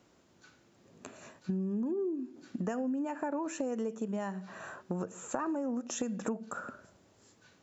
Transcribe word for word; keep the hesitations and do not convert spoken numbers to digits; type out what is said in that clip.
Ну, да у меня хорошая для тебя, самый лучший друг.